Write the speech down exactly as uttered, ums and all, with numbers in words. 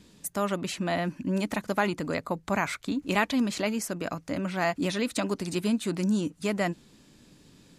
to, żebyśmy nie traktowali tego jako porażki i raczej myśleli sobie o tym, że jeżeli w ciągu tych dziewięciu dni jeden